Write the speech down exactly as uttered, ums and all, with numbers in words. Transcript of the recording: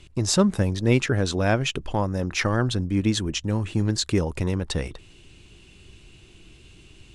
In some things nature has lavished upon them charms and beauties which no human skill can imitate.